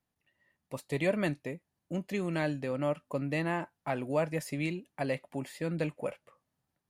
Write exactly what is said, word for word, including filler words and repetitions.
Posteriormente, un tribunal de honor condena al guardia civil a la expulsión del cuerpo.